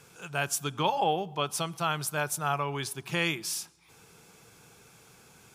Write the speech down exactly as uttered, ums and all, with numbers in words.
That's the goal, but sometimes that's not always the case.